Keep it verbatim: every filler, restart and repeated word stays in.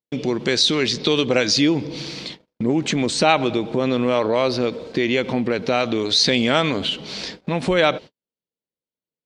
por pessoas de todo o Brasil. No último sábado, quando Noel Rosa teria completado cem anos, não foi a